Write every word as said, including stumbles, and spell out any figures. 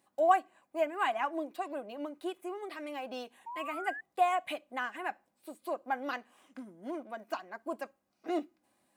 โอ๊ยเวียนไม่ไหวแล้วมึงช่วยกูอยู่นี้มึงคิดซิว่ามึงทำยังไงดีในการที่จะแก้เผ็ดนางให้แบบสุดๆมันๆวันจันทร์นะกูจะ